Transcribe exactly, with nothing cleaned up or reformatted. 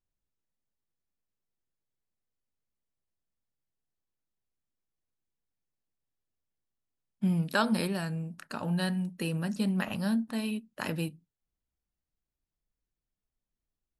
Ừ, tớ nghĩ là cậu nên tìm ở trên mạng á, tại tại vì